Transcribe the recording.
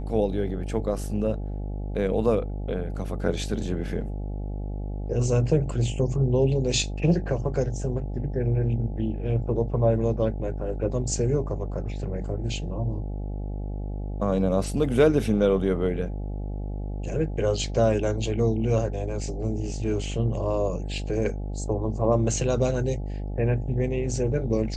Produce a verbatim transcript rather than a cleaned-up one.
kovalıyor gibi. Çok aslında e, o da e, kafa karıştırıcı bir film. Ya zaten Christopher Nolan eşittir kafa karıştırmak gibi denilen bir e, Oppenheimer'a Dark Knight. Adam seviyor kafa karıştırmayı kardeşim ama. Aynen, aslında güzel de filmler oluyor böyle. Evet, birazcık daha eğlenceli oluyor hani, en azından izliyorsun. Aa işte sonu falan. Mesela ben hani Tenet filmini izledim, böyle